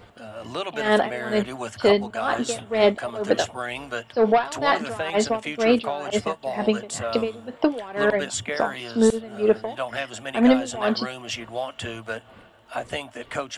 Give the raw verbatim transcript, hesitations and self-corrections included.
a little bit and of familiarity with a couple guys coming through spring, but so it's one of the things in the future of college football that's uh, a little bit scary is uh, you don't have as many guys in that room as you'd want to, but I think that Coach